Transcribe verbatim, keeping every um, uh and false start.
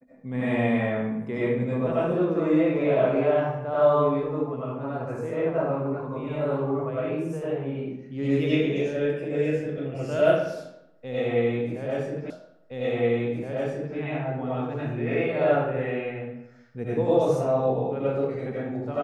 Me, que me contaste el otro día que habías estado viendo como algunas recetas o algunas comidas de algunos países y, y hoy día quería saber qué podía hacer para almorzar. Eh, quisiera ver si, eh, quisiera ver si tenías como algunas ideas de, de cosas o, o platos que te han gustado.